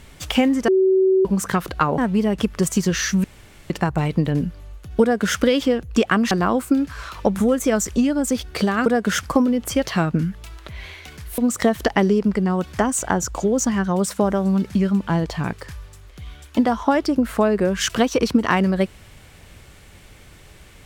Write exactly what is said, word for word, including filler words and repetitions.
Kennen Sie das Führungskraft auch? Ja, wieder gibt es diese schwierigen Mitarbeitenden. Oder Gespräche, die anlaufen, obwohl sie aus ihrer Sicht klar oder kommuniziert haben. Führungskräfte erleben genau das als große Herausforderung in ihrem Alltag. In der heutigen Folge spreche ich mit einem Re-